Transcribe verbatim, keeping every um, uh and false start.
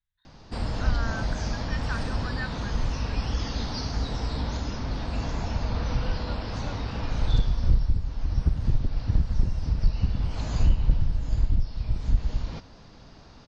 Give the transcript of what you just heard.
呃，可能跟小时候在国内有一点点关系。